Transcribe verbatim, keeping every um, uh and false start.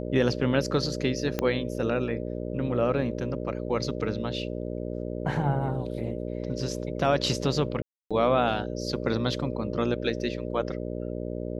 y de las primeras cosas que hice fue instalarle un emulador de Nintendo para jugar Super Smash. Ah, ok. Entonces estaba chistoso porque jugaba Super Smash con control de PlayStation cuatro.